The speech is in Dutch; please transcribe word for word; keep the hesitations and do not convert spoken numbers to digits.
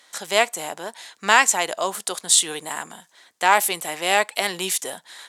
gewerkt te hebben, maakt hij de overtocht naar Suriname. Daar vindt hij werk en liefde,